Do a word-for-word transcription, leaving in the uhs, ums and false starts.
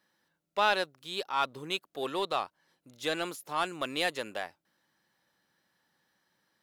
भारत गी आधुनिक पोलो दा जनम स्थान मन्नेआ जंदा ऐ।